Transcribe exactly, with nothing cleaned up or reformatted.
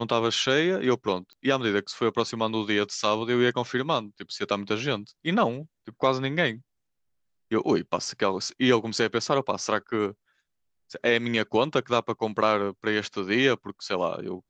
não estava cheia, e eu pronto. E à medida que se foi aproximando o dia de sábado, eu ia confirmando, tipo, se ia estar muita gente. E não, tipo, quase ninguém. Eu, ui, passa aquela... E eu comecei a pensar, opá, será que é a minha conta que dá para comprar para este dia? Porque, sei lá, eu